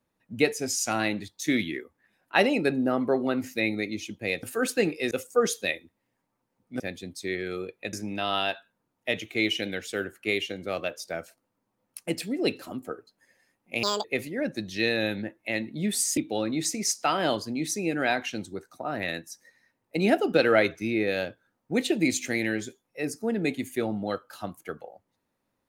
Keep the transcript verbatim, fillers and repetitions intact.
gets assigned to you. I think the number one thing that you should pay attention. The first thing is the first thing attention to is not education, their certifications, all that stuff. It's really comfort. And if you're at the gym and you see people and you see styles and you see interactions with clients and you have a better idea which of these trainers is going to make you feel more comfortable.